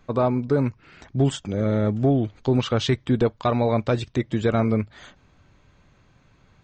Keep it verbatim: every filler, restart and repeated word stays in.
адамдын бул бул кылмышка шектүү деп кармалган тажик тектүү жарандын